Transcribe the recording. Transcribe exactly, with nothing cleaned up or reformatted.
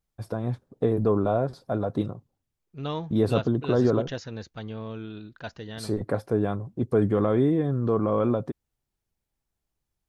están eh, dobladas al latino. No, Y esa las, película las yo la, escuchas en español castellano. sí, castellano. Y pues yo la vi en doblado al latino.